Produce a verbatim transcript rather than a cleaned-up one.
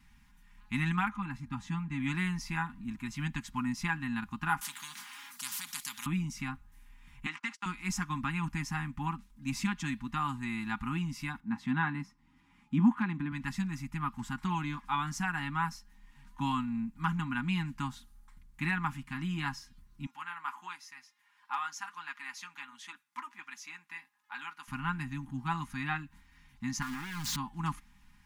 En el marco de la situación de violencia y el crecimiento exponencial del narcotráfico que afecta a esta provincia, el texto es acompañado, ustedes saben, por dieciocho diputados de la provincia, nacionales, y busca la implementación del sistema acusatorio, avanzar además con más nombramientos, crear más fiscalías, imponer más jueces, avanzar con la creación que anunció el propio presidente Alberto Fernández de un juzgado federal en San Lorenzo, una